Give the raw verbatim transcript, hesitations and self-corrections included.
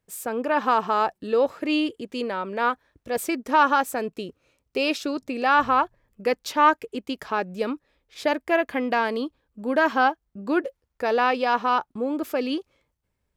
सङ्ग्रहाः लोह्री इति नाम्ना प्रसिद्धाः सन्ति, तेषु तिलाः, गच्छाक् इति खाद्यं, शर्करखण्डानि, गुडः, गुड्, कलायाः, मूङ्गफली